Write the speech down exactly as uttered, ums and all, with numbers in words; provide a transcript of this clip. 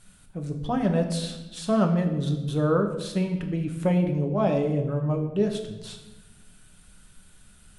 Of the planets, some, it was observed, seemed to be fading away in remote distance.